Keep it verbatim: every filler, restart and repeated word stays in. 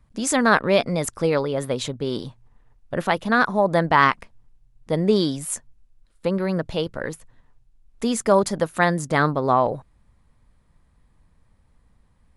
These are not written as clearly as they should be, but if I cannot hold them back, then these, fingering the papers, these go to the friends down below.